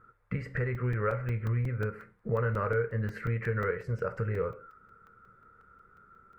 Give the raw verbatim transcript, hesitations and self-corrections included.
These pedigree roughly agree with one another in the three generations after Leod.